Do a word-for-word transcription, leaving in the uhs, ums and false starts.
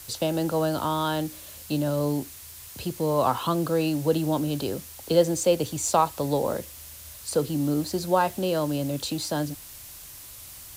There's famine going on, you know, people are hungry. What do you want me to do? It doesn't say that he sought the Lord. So he moves his wife Naomi and their two sons.